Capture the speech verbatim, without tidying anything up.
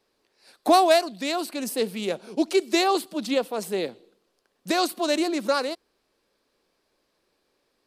Qual era o Deus que ele servia? O que Deus podia fazer? Deus poderia livrar ele?